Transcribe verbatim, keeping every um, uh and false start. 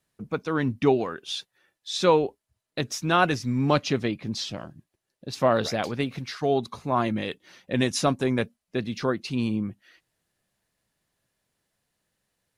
but they're indoors. So it's not as much of a concern as far as right. that with a controlled climate. And it's something that the Detroit team